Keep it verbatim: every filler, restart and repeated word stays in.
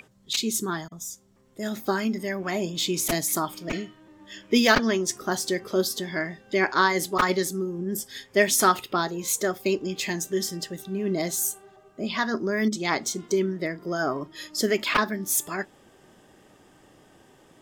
She smiles. They'll find their way, she says softly. The younglings cluster close to her, their eyes wide as moons, their soft bodies still faintly translucent with newness. They haven't learned yet to dim their glow, so the cavern sparkles.